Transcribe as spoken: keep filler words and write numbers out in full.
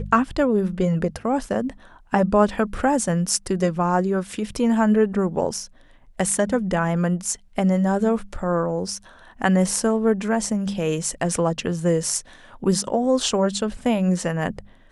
After we've been betrothed, I bought her presents to the value of fifteen hundred rubles, a set of diamonds and another of pearls, and a silver dressing case as large as this, with all sorts of things in it,